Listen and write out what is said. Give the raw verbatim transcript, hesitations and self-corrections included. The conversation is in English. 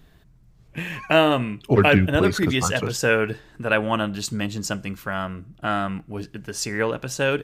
um, or uh, another previous episode that I want to just mention something from um, was the cereal episode.